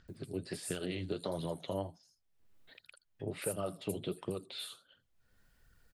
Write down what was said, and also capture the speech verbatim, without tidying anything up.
Ou des séries de temps en temps, ou faire un tour de côte.